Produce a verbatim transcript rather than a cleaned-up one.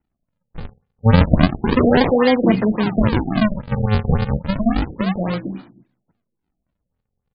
Las obras representadas.